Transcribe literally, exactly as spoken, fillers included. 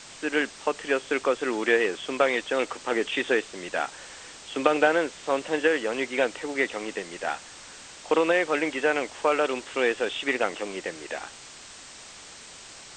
를 퍼뜨렸을 것을 우려해 순방 일정을 급하게 취소했습니다. 순방단은 성탄절 연휴 기간 태국에 격리됩니다. 코로나에 걸린 기자는 쿠알라룸푸르에서 십 일간 격리됩니다.